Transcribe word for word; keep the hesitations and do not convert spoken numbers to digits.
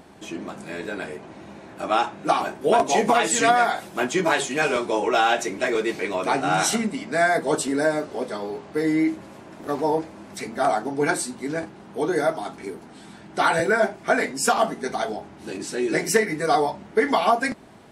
選民咧真係係嘛？嗱，我民主派選咧，民主派選一兩個好啦，剩低嗰啲俾我哋啦。但二千年咧嗰次咧，我就俾嗰個程介蘭個抹黑事件咧，我都有一萬票。但係咧喺零三年就大鑊，零四零四年就大鑊，俾馬丁。